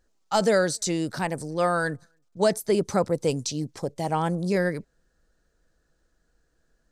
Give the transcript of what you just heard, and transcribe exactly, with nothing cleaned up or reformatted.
others to kind of learn what's the appropriate thing. Do you put that on your